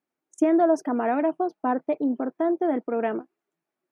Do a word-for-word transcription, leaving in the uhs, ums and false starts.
siendo los camarógrafos parte importante del programa.